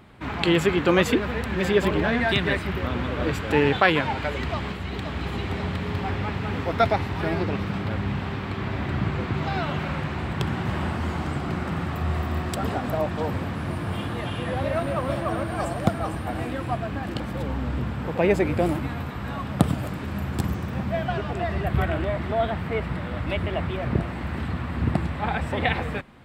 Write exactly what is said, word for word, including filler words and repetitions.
Que ya se quitó Messi. Messi ya se quitó. ¿Quién Messi? Este, Paya. O tapa, para nosotros. Están cansados todos. O Paya se quitó, ¿no? No hagas esto, mete la pierna. Ah, sí hace.